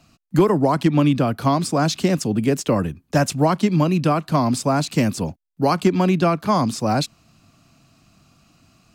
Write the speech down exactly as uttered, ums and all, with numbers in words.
Go to rocketmoney.com slash cancel to get started. That's rocketmoney.com slash cancel. rocketmoney.com slash